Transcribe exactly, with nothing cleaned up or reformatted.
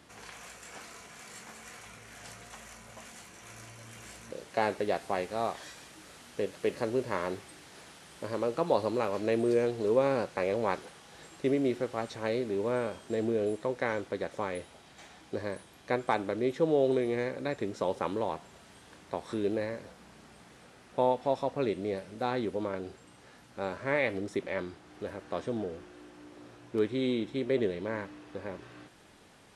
การประหยัดไฟก็เป็นเป็นขั้นพื้นฐานนะฮะมันก็เหมาะสำหรับในเมืองหรือว่าต่างจังหวัดที่ไม่มีไฟฟ้าใช้หรือว่าในเมืองต้องการประหยัดไฟนะฮะการปั่นแบบนี้ชั่วโมงหนึ่งฮะได้ถึง สองถึงสาม หลอดต่อคืนนะฮะพอพอเขาผลิตเนี่ยได้อยู่ประมาณห้าแอมป์ถึงสิบแอมป์นะครับต่อชั่วโมงโดยที่ที่ไม่เหนื่อยมากนะครับ